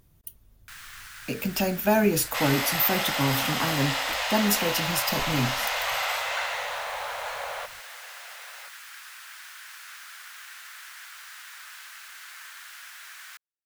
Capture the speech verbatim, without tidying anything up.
It contained various quotes and photographs from Allen, demonstrating his techniques.